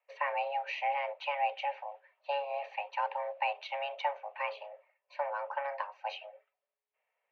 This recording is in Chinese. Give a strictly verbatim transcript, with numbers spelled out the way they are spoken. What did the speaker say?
萨维又时任建瑞知府，因与匪交通被殖民政府判刑，送往昆仑岛服刑。